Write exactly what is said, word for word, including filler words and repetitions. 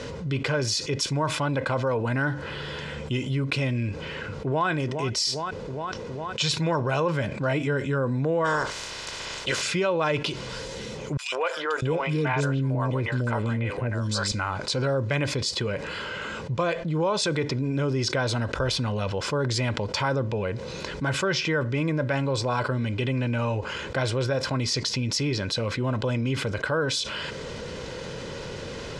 because it's more fun to cover a winner. You, you can, one, it, one, it's one, one, one. just more relevant, right? You're you're more, you feel like what you're doing what you're matters doing more when you're more covering a winner versus not. So there are benefits to it. But you also get to know these guys on a personal level. For example, Tyler Boyd. My first year of being in the Bengals locker room and getting to know guys was that twenty sixteen season. So if you want to blame me for the curse,